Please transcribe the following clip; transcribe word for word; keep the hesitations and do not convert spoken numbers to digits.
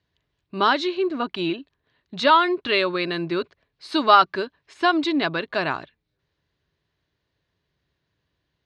ماجہِ ہٕنٛدۍ ؤکیٖل جان ٹریوینَن دِیُت سُہ واقعہٕ سمجھہِ نٮ۪بر قرار۔